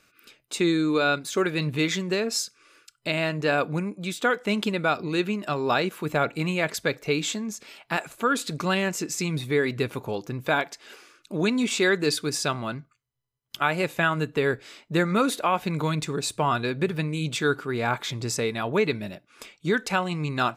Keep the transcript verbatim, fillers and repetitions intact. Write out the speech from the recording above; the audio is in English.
to um, sort of envision this. And uh, when you start thinking about living a life without any expectations, at first glance, it seems very difficult. In fact, when you share this with someone, I have found that they're they're most often going to respond, a bit of a knee-jerk reaction to say, now, wait a minute, you're telling me not